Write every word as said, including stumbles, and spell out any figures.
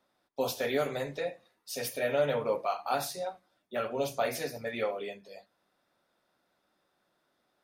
Posteriormente, se estrenó en Europa, Asia y algunos países de Medio Oriente.